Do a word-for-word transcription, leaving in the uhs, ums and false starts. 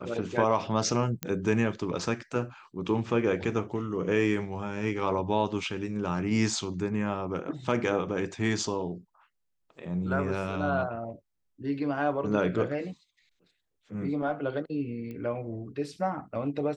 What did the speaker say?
في بجد. الفرح مثلا الدنيا بتبقى ساكتة، وتقوم فجأة كده كله قايم وهيجي على بعضه شايلين العريس، والدنيا بقى فجأة بقت هيصة و... لا يعني بس انا آه، بيجي معايا برضو لا في جو... الاغاني، مم. بيجي معايا في الاغاني. لو تسمع، لو انت بس